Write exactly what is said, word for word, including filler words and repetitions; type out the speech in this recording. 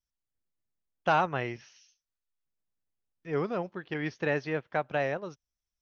Tá, mas eu não, porque o estresse ia ficar pra elas.